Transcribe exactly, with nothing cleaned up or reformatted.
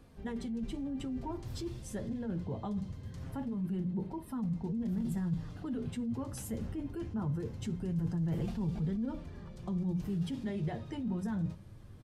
Đài truyền hình Trung ương Trung Quốc trích dẫn lời của ông. Phát ngôn viên Bộ Quốc phòng cũng nhấn mạnh rằng quân đội Trung Quốc sẽ kiên quyết bảo vệ chủ quyền và toàn vẹn lãnh thổ của đất nước. Ông Ngô Kim trước đây đã tuyên bố rằng